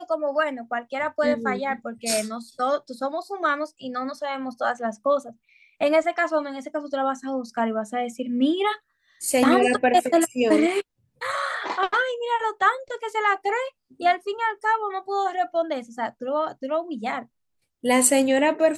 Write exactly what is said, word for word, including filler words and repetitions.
como, bueno, cualquiera puede fallar porque nosotros somos humanos y no nos sabemos todas las cosas. En ese caso, en ese caso tú la vas a buscar y vas a decir, mira, señora perfección. Ay, mira lo tanto que se la cree y al fin y al cabo no puedo responder. O sea, tú lo, tú lo vas a humillar. La señora perfección